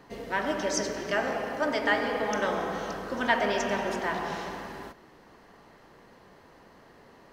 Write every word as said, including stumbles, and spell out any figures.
¿vale? Que os he explicado con detalle cómo, lo, cómo la tenéis que ajustar.